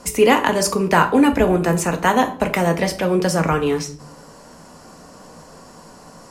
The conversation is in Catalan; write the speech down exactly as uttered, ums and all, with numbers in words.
Consistirà a descomptar una pregunta encertada per cada tres preguntes errònies.